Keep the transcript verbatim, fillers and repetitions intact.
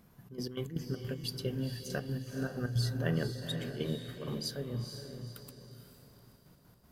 Незамедлительно провести неофициальное пленарное заседание для обсуждения реформы Совета.